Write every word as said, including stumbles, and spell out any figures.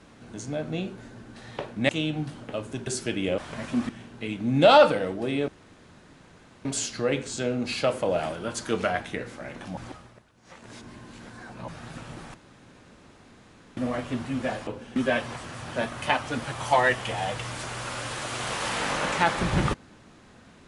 Isn't that neat? Next game of this video, I can do another William Strike Zone Shuffle Alley. Let's go back here, Frank. Come on. You know, I can do that. Do that. That Captain Picard gag. Captain Picard.